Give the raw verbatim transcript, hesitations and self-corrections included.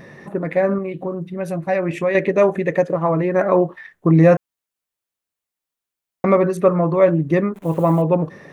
في مكان يكون فيه مثلا حيوي شويه كده وفي دكاتره حوالينا او كليات. اما بالنسبه لموضوع الجيم هو طبعا موضوع